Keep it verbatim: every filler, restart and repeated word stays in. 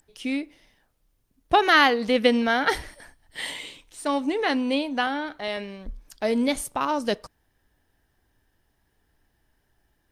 vécu pas mal d'événements qui sont venus m'amener dans euh, un espace de